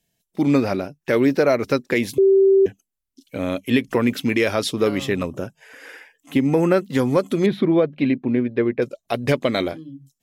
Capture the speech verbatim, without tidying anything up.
पूर्ण झाला. त्यावेळी तर अर्थात काहीच इलेक्ट्रॉनिक्स मीडिया हा सुद्धा विषय नव्हता. किंबहुना जेव्हा तुम्ही सुरुवात केली पुणे विद्यापीठात अध्यापनाला